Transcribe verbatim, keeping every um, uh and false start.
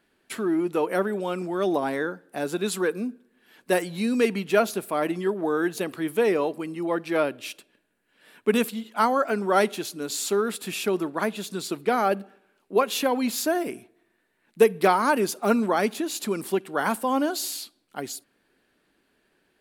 true, though everyone were a liar, as it is written, that you may be justified in your words and prevail when you are judged. But if our unrighteousness serves to show the righteousness of God, what shall we say? That God is unrighteous to inflict wrath on us? I